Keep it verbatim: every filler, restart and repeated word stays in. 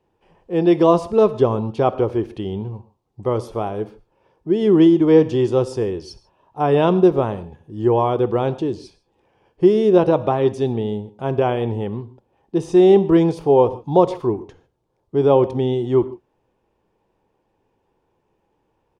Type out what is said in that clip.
In the Gospel of John, chapter fifteen, verse five, we read where Jesus says, I am the vine, you are the branches. He that abides in me, and I in him, the same brings forth much fruit. Without me you